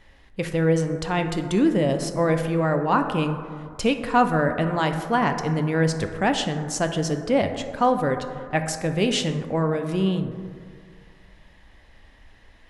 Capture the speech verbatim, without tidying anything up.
If there isn't time to do this, or if you are walking, take cover and lie flat in the nearest depression, such as a ditch, culvert, excavation, or ravine.